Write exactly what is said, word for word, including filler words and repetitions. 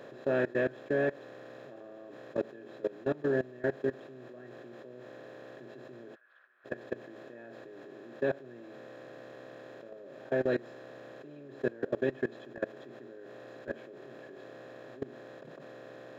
exercise abstract, um, but there's a number in there, thirteen blind people, consisting of text-entry task, and it definitely uh, highlights themes that are of interest to that particular special interest group.